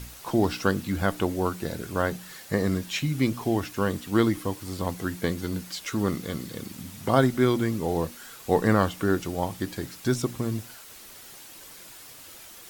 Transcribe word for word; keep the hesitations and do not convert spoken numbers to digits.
core strength, you have to work at it, right? And, and achieving core strength really focuses on three things, and it's true in, in, in bodybuilding or or in our spiritual walk. It takes discipline,